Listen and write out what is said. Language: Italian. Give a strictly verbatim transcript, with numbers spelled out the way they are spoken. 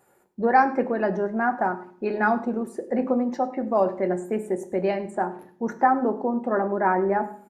Durante quella giornata il Nautilus ricominciò più volte la stessa esperienza urtando contro la muraglia